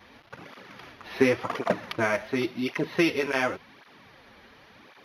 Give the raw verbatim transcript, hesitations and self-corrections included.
See if I can, no, see, you can see it in there.